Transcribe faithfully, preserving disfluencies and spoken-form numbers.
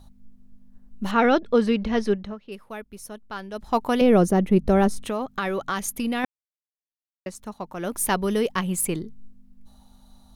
ভাৰত অযোধ্যা যুদ্ধ শেষ হোৱাৰ পিছত পাণ্ডৱসকলে ৰজা ধৃতৰাষ্ট্ৰ আৰু আষ্টিনাৰ জ্যেষ্ঠসকলক চাবলৈ আহিছিল।